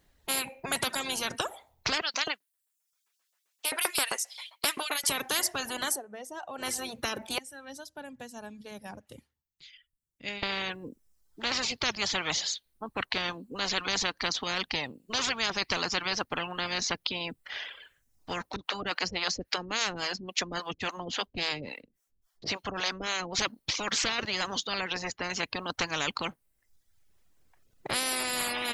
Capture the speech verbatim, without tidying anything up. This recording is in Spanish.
Eh, me toca a mí, ¿cierto? Claro, dale. ¿Qué prefieres? ¿Emborracharte después de una cerveza o necesitar diez cervezas para empezar a embriagarte? Eh, Necesitas diez cervezas, ¿no? Porque una cerveza casual que no se me afecta a la cerveza, pero alguna vez aquí por cultura, que sé yo, se toma, es mucho más bochornoso que sin problema, o sea, forzar, digamos, toda la resistencia que uno tenga al alcohol. Eh,